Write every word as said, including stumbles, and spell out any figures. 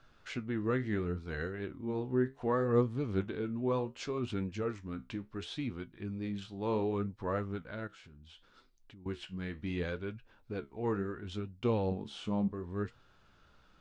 should be regular there, it will require a vivid and well-chosen judgment to perceive it in these low and private actions, to which may be added that order is a dull, sombre virtue.